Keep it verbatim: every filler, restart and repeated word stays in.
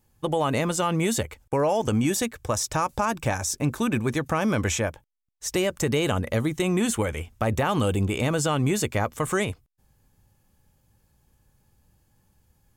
Available on Amazon Music for all the music plus top podcasts included with your Prime membership. Stay up to date on everything newsworthy by downloading the Amazon Music app for free.